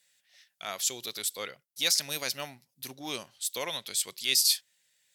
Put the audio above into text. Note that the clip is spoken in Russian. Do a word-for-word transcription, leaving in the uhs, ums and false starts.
всю вот эту историю. Если мы возьмем другую сторону, то есть вот есть